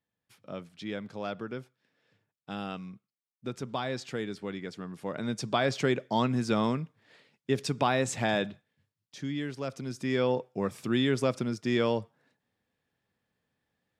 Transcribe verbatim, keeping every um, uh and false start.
of G M Collaborative. Um, the Tobias trade is what he gets remembered for. And the Tobias trade on his own, if Tobias had two years left in his deal or three years left in his deal,